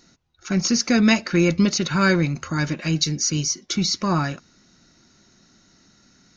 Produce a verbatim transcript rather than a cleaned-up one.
Francisco Macri admitted hiring private agencies to spy